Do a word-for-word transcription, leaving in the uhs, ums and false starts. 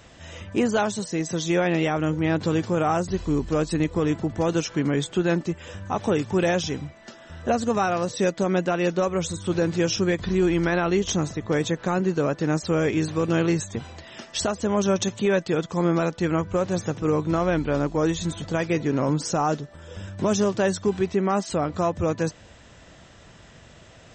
I zašto se istraživanja javnog mnijenja toliko razlikuju u procjeni koliku podršku imaju studenti, a koliku režim? Razgovaralo se i o tome da li je dobro što studenti još uvijek kriju imena ličnosti koje će kandidovati na svojoj izbornoj listi. Šta se može očekivati od komemorativnog protesta prvog novembra na godišnjicu tragedije u Novom Sadu? Može li taj skup biti masovan kao protest?